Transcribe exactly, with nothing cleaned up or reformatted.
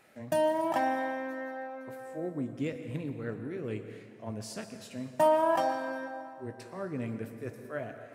Okay? Before we get anywhere really on the second string, we're targeting the fifth fret.